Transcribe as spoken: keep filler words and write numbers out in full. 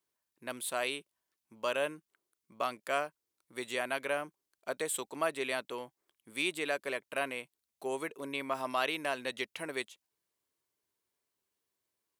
Namsai, burn, ਬਾਂਕਾ, ਵਿਜ਼ਿਆਨਾਗ੍ਰਾਮ ਅਤੇ ਸੁਕਮਾ ਜ਼ਿਲ੍ਹਿਆਂ ਤੋਂ ਵੀਹ ਜ਼ਿਲ੍ਹਾ ਕਲੈਕਟਰਾਂ ਨੇ ਕੋਵਿਡ ਉੱਨੀ ਮਹਾਮਾਰੀ ਨਾਲ ਨਜਿੱਠਣ ਵਿੱਚ